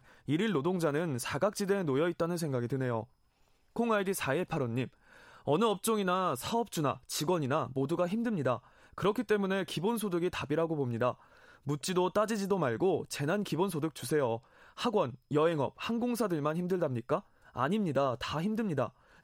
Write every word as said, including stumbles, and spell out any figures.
일일 노동자는 사각지대에 놓여 있다는 생각이 드네요. 콩 아이디 사일팔오님, 어느 업종이나 사업주나 직원이나 모두가 힘듭니다. 그렇기 때문에 기본소득이 답이라고 봅니다. 묻지도 따지지도 말고 재난 기본소득 주세요. 학원, 여행업, 항공사들만 힘들답니까? 아닙니다. 다 힘듭니다.